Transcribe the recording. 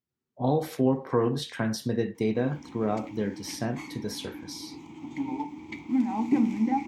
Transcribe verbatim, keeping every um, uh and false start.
All four probes transmitted data throughout their descent to the surface.